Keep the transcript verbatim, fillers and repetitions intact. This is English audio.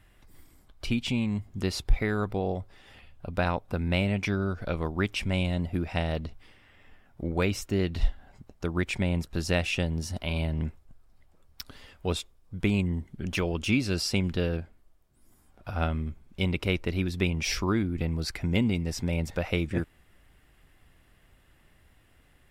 teaching this parable about the manager of a rich man who had wasted the rich man's possessions and was being, Joel, Jesus seemed to um, indicate that he was being shrewd and was commending this man's behavior.